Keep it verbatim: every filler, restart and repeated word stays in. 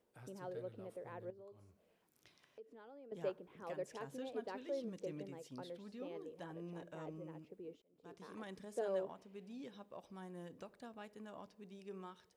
how they're looking at their ad results. Ja, ganz klassisch natürlich mit dem Medizinstudium. Dann ähm, hatte ich immer Interesse an der Orthopädie, habe auch meine Doktorarbeit in der Orthopädie gemacht